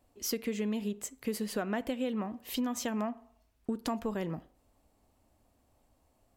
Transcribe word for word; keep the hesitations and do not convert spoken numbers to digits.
ce que je mérite, que ce soit matériellement, financièrement ou temporellement.